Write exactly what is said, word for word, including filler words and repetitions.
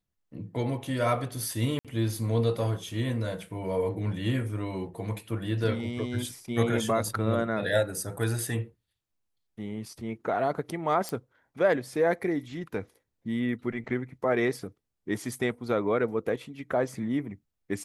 Como que hábitos simples muda a tua rotina? Tipo, algum livro? Como que tu lida com Sim, procrasti- sim, procrastinação na bacana. tarefa? Essa coisa assim. Sim, sim. Caraca, que massa. Velho, você acredita que, por incrível que pareça, esses tempos agora, eu vou até te indicar esse livro.